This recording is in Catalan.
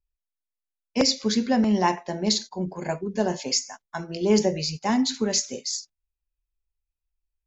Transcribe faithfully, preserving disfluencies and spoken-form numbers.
És possiblement l'acte més concorregut de la festa, amb milers de visitants forasters.